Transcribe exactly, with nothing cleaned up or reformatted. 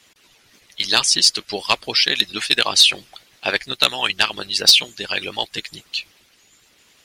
Il insiste pour rapprocher les deux fédérations, avec notamment une harmonisation des règlements techniques.